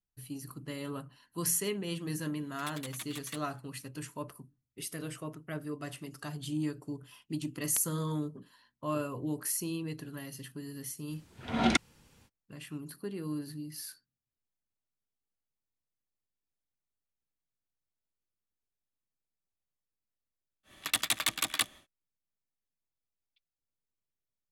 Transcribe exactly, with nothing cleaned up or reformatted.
físico dela, você mesmo examinar, né, seja, sei lá, com o estetoscópio, estetoscópio para ver o batimento cardíaco, medir pressão, ó, o oxímetro, né, essas coisas assim. Eu acho muito curioso isso.